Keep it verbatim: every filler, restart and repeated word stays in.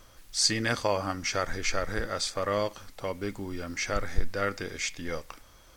سینه خواهم شرحه شرحه از فراق تا بگویم شرح درد اشتیاق.